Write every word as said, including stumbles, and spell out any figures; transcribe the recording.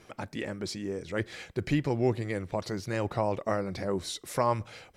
at the embassy is, right? The people working in what is now called Ireland House from